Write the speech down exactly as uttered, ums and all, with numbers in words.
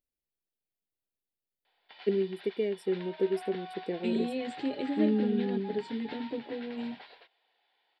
Que me dijiste que de acción no te gusta mucho, te aburres. Sí, es que ese es el problema, Mm, por eso yo tampoco voy